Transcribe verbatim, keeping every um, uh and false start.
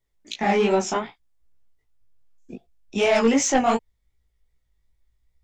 ايوه صح. يا ولسه